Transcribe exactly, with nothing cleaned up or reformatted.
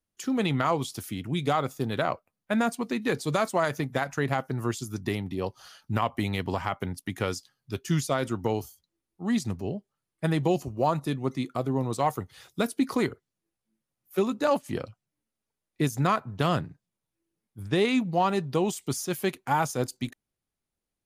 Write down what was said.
too many mouths to feed. We got to thin it out. And that's what they did. So that's why I think that trade happened versus the Dame deal not being able to happen. It's because the two sides were both reasonable and they both wanted what the other one was offering. Let's be clear. Philadelphia is not done. They wanted those specific assets because